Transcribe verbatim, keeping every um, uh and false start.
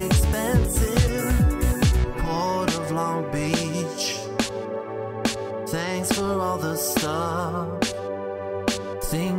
expensive Port of Long Beach. Thanks for all the stuff. Things